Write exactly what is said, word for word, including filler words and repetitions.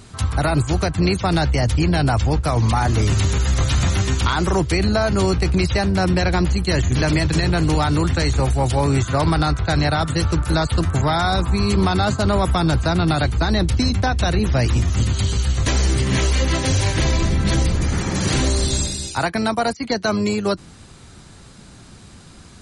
raha nivoaka ny fanadihadiana navoaka omaly. Andro Belona no teknisianina miaraka amintsika Julia Miandrinena no anolotra izao vaovao izao manantoka ny araby izay tompo lasy tompo vavy manasanao ampanajana araka izany amin'ity takariva ity. Araka ny namparatsika tamin'ny loha